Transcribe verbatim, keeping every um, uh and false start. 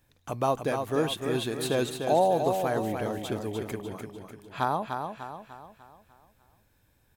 about that verse is it says all the fiery darts of the wicked one. How?